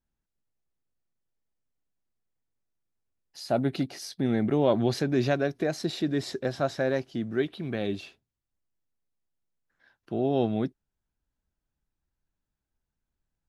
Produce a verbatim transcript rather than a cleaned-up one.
Sabe o que que isso me lembrou? Você de- já deve ter assistido esse- essa série aqui, Breaking Bad. Pô, muito.